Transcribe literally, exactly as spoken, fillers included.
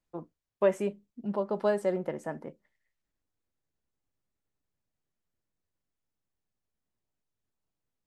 Pues sí, un poco puede ser interesante.